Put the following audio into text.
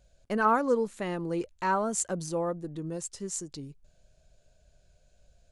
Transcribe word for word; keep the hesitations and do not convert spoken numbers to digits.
In our little family, Alice absorbed the domesticity